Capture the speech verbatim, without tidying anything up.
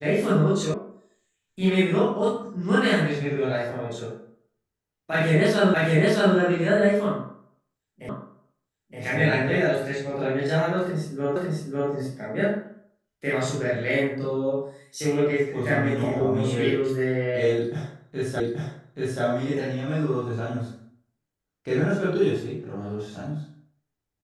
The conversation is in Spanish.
de iPhone ocho y me duró nueve años me duró el iPhone ocho. Para que veas la, para que veas la durabilidad del iPhone. En cambio, el Android a los tres cuatro años ya lo tienes, lo tienes, lo tienes que cambiar. Te va súper lento, seguro que pues te han metido no, unos virus de... El, el, el, el Xiaomi que tenía me duró tres años. Que es menos que el tuyo, sí, pero me duró tres años.